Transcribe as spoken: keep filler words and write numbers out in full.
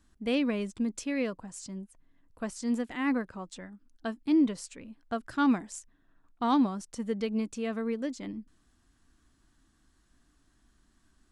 They raised material questions, questions of agriculture, of industry, of commerce, almost to the dignity of a religion.